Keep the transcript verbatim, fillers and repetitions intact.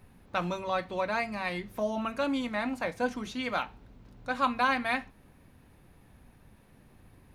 แต่มึงลอยตัวได้ไงโฟมมันก็มีแม้มึงใส่เสื้อชูชีพอ่ะก็ทำได้ไหม